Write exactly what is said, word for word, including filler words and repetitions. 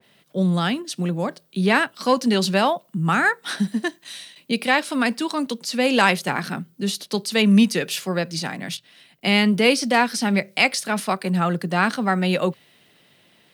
online, is een moeilijk woord. Ja, grotendeels wel, maar je krijgt van mij toegang tot twee live dagen. Dus tot twee meetups voor webdesigners. En deze dagen zijn weer extra vakinhoudelijke dagen waarmee je ook